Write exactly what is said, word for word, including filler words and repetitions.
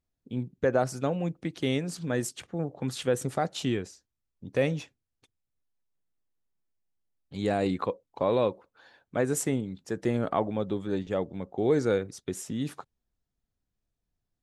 em pedaços não muito pequenos, mas tipo como se tivessem fatias, entende? E aí co- coloco. Mas assim, você tem alguma dúvida de alguma coisa específica?